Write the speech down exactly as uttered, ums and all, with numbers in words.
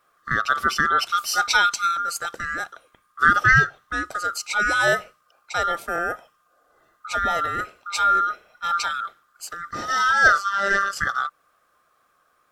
Your Jennifer keeps such a team is that you because it's J-O, Jennifer, Hermione, Jane, and Jane. So, yes, I see that.